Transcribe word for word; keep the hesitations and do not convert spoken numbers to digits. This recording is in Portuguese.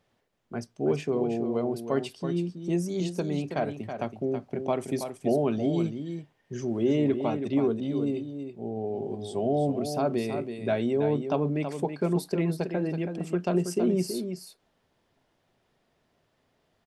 Mas, poxa, Mas, poxa é um esporte, é um esporte que, que exige, exige também, cara. Tem que estar tá com o preparo físico bom ali, ali joelho, quadril, quadril ali, ali, os, os ombros, sabe? sabe? Daí eu Daí tava meio que focando nos treinos da academia para fortalecer, fortalecer isso. isso.